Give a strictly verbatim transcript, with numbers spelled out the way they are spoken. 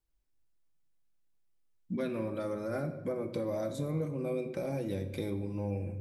Bueno, la verdad, bueno, trabajar solo es una ventaja ya que uno